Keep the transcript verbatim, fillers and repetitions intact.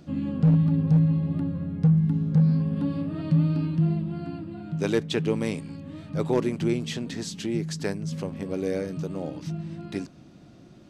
The Lepcha domain, according to ancient history, extends from Himalaya in the north till